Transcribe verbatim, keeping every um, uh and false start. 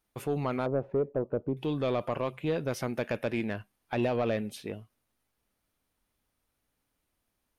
Fou manada a fer pel capítol de la parròquia de Santa Caterina, allà a València.